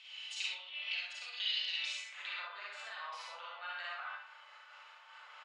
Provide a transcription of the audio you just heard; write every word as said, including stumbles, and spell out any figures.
und ganz konkrete Tipps für die komplexen Herausforderungen an der Bahn.